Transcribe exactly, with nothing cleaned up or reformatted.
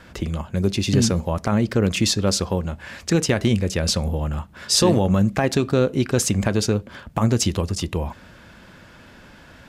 庭了，能够继续的生活。嗯、当一个人去世的时候呢，这个家庭应该怎样生活呢？所以我们带这个一个心态，就是帮得起多得起多。